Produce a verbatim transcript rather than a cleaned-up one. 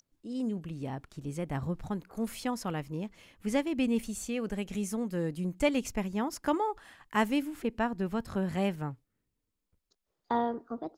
inoubliable qui les aide à reprendre confiance en l'avenir. Vous avez bénéficié, Audrey Grison, de, d'une telle expérience. Comment avez-vous fait part de votre rêve ? Euh, en fait,